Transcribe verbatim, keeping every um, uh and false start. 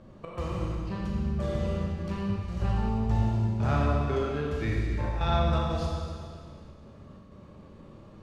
How could it be I lost